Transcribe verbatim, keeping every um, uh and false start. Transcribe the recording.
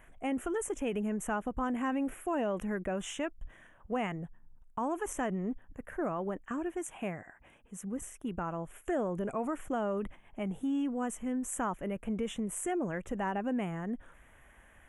and felicitating himself upon having foiled her ghost ship, when, all of a sudden, the curl went out of his hair, his whiskey bottle filled and overflowed, and he was himself in a condition similar to that of a man